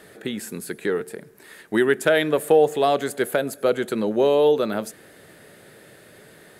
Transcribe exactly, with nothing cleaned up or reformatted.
peace and security. We retain the fourth largest defense budget in the world and have